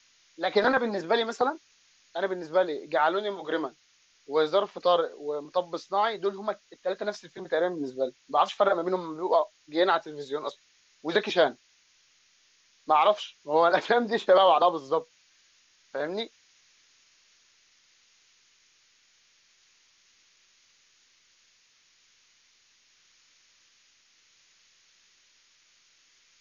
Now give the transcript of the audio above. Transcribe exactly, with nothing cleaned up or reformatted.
لكن انا بالنسبه لي مثلا، انا بالنسبه لي جعلوني مجرما وظرف طارق ومطب صناعي، دول هما الثلاثه نفس الفيلم تقريبا بالنسبه لي، ما بعرفش افرق ما بينهم، بيبقوا جايين على التلفزيون اصلا. وزكي شان ما اعرفش، هو الافلام دي شبه بعضها بالظبط، فاهمني؟